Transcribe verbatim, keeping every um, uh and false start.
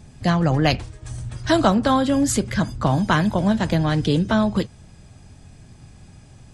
較努力。香港多宗涉及港版國安法嘅案件，包括